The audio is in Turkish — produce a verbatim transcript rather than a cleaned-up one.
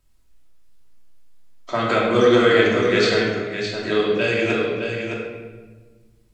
Kanka Burger'a gittim geçen yıl. Belki de